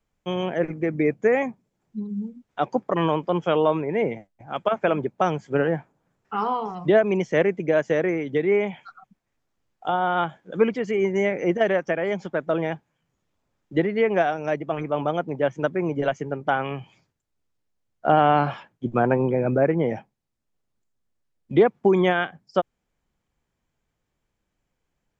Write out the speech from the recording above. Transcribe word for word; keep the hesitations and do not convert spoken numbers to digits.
L G B T, hmm. aku pernah nonton film ini, apa film Jepang sebenarnya. Oh. Dia mini seri tiga seri, jadi uh, lebih lucu sih ini. Itu ada caranya yang subtitlenya. Jadi dia nggak nggak Jepang-Jepang banget ngejelasin, tapi ngejelasin tentang uh, gimana nggambarinnya ya. Dia punya